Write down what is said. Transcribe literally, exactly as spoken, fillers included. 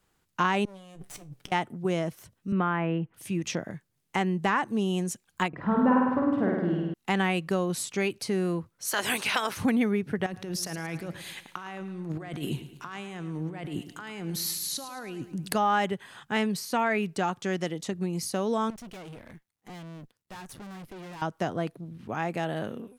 I need to get with my future. And that means I come back from Turkey and I go straight to Southern California Reproductive Center. I go, I'm ready. I am ready. I am sorry, God. I am sorry, doctor, that it took me so long to get here. And that's when I figured out that, like, I gotta